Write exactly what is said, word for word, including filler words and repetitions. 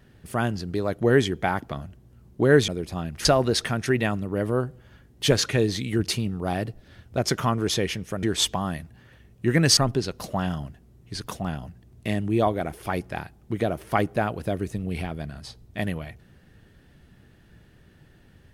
friends and be like, where's your backbone? Where's another time? Sell this country down the river just because your team read? That's a conversation from your spine. You're going to, Trump is a clown. He's a clown. And we all got to fight that. We got to fight that with everything we have in us. Anyway.